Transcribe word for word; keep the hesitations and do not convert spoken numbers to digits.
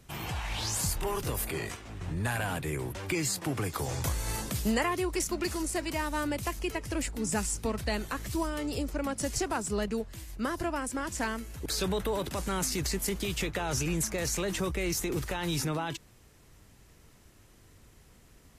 Sportovky na rádiu Kiss Publikum. Na rádiu Kiss Publikum se vydáváme taky tak trošku za sportem. Aktuální informace třeba z ledu má pro vás Máca. V sobotu od patnáct třicet čeká zlínské sledge hokejisty utkání z Nováčka.